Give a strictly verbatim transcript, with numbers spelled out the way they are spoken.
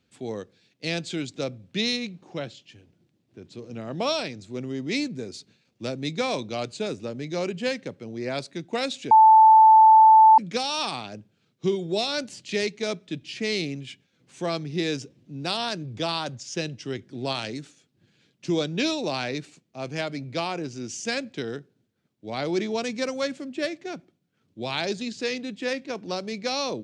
for answers the big question that's in our minds when we read this. Let me go. God says, let me go to Jacob. And we ask a question. God, who wants Jacob to change from his non-God-centric life to a new life of having God as his center, why would he want to get away from Jacob? Why is he saying to Jacob, let me go?